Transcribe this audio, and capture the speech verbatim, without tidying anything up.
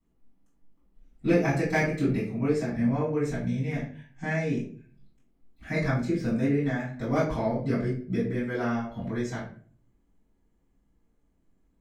เลยอาจจะกลายเป็นจุดเด่นของบริษัทนะว่าบริษัทนี้เนี่ยให้ให้ทำอาชีพเสริมได้ด้วยนะแต่ว่าขออย่าไปเบียดเบียนเวลาของบริษัท